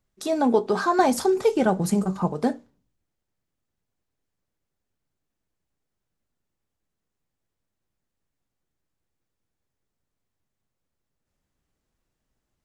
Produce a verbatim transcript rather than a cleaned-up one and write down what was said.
느끼는 것도 하나의 선택이라고 생각하거든?